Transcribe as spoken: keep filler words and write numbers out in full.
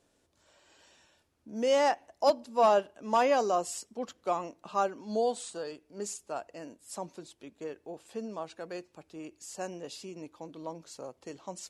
Med Oddvar Majalas bortgang har Måsøy mistet en samfunnsbygger, og Finnmark Arbeiderparti sender sine kondolanser til hans